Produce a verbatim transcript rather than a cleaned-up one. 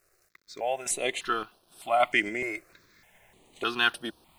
So all this extra flappy meat doesn't have to be